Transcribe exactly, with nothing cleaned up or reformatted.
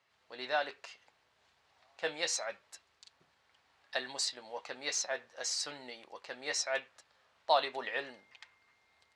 ولذلك كم يسعد المسلم وكم يسعد السني وكم يسعد طالب العلم